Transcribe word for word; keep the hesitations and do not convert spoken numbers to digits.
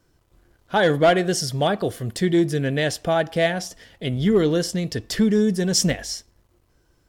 Hi everybody, this is Michael from Two Dudes in a Nest podcast, and you are listening to Two Dudes in a S N E S.